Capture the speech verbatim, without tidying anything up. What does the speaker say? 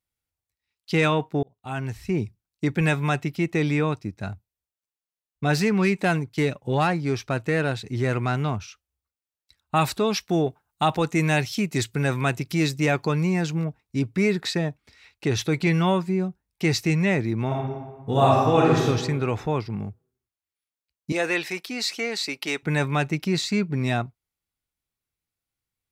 και όπου ανθεί η πνευματική τελειότητα. Μαζί μου ήταν και ο Άγιος Πατέρας Γερμανός, αυτός που από την αρχή της πνευματικής διακονίας μου υπήρξε και στο κοινόβιο και στην έρημο ο αχώριστος σύντροφός μου. Η αδελφική σχέση και η πνευματική σύμπνοια